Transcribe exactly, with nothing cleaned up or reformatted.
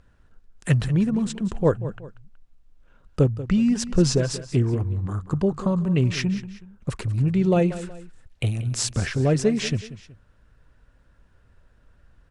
And to me, the most important, the bees possess a remarkable combination of community life and specialization.